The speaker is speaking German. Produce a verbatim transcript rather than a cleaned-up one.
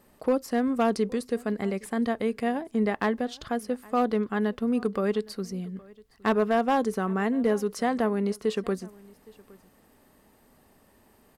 Kurzem war die Büste von Alexander Ecker in der Albertstraße vor dem Anatomiegebäude zu sehen. Aber wer war dieser Mann, der sozialdarwinistische Position